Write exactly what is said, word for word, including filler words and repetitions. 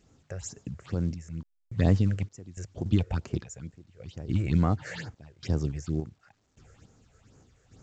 Das von diesen Gummibärchen gibt's ja dieses Probierpaket, das empfehle ich euch ja eh immer, weil ich ja sowieso